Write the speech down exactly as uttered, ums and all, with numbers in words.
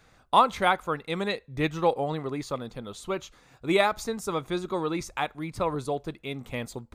On track for an imminent digital-only release on Nintendo Switch, the absence of a physical release at retail resulted in canceled